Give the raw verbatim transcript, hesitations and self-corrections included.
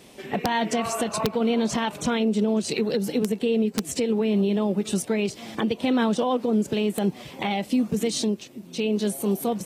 a bad deficit to be going in at half time. You know, it, it was it was a game you could still win, you know, which was great. And they came out all guns blazing, a uh, few position changes, some subs